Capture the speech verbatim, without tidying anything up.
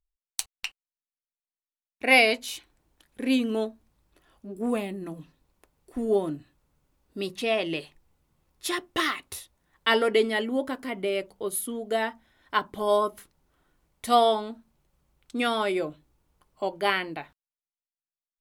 rech, ring'o, gweno, kuon, michele, chapat, alode nyaluo kaka dek, osuga, apoth, tong', nyoyo, oganda.